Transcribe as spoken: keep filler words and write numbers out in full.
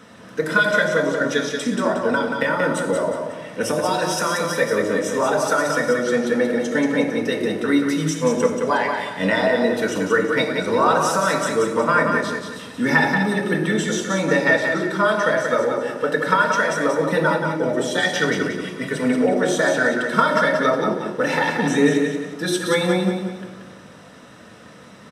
The contrast levels are just too dark. They're not down in twelve. There's a lot of science that goes into it. A lot of science that goes into making screen paint. They take three teaspoons of black and add it into some great paint. There's a lot of science that goes behind this. You have to produce a screen that has good contrast level, but the contrast level cannot be oversaturated. Because when you oversaturate the contrast level, what happens is the screen